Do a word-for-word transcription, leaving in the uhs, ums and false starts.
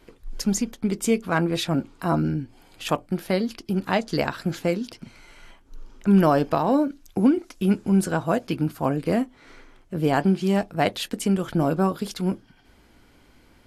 Zum siebten Bezirk waren wir schon am Schottenfeld, in Altlerchenfeld, im Neubau, und in unserer heutigen Folge werden wir weiter spazieren durch Neubau Richtung